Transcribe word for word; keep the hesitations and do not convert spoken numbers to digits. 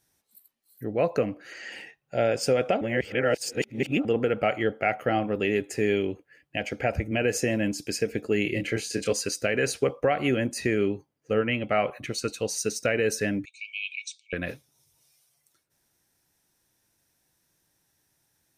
You're welcome. Uh, so I thought we were a little bit about your background related to naturopathic medicine and specifically interstitial cystitis. What brought you into learning about interstitial cystitis and becoming an expert in it?